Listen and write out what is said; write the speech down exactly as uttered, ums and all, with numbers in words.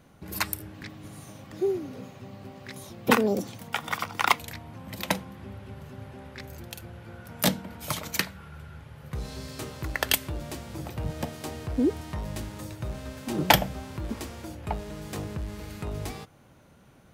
Bring me. Hmm? Hmm.